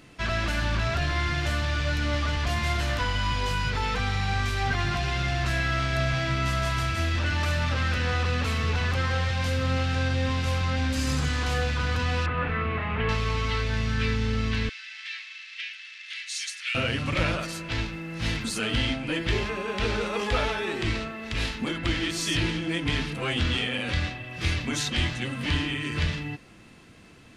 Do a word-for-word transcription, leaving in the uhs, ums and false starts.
Сестра и брат, взаимной верой, мы были сильными вдвойне, мы шли к любви.